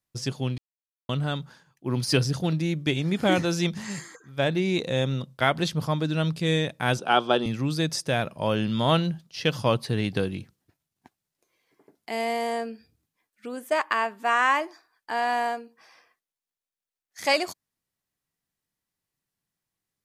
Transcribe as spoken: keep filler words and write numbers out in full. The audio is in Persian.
سیاسی خوندی، من هم علوم سیاسی خوندی، به این میپردازیم. ولی قبلش میخوام بدونم که از اولین روزت در آلمان چه خاطره‌ای داری؟ روز اول خیلی خوب